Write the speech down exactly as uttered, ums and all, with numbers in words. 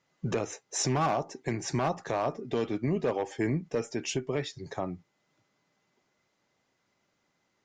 Das "Smart" in Smartcard deutet nur darauf hin, dass der Chip rechnen kann.